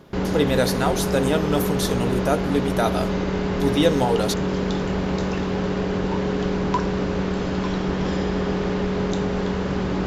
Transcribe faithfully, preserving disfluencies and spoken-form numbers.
Les primeres naus tenien una funcionalitat limitada: podien moure's.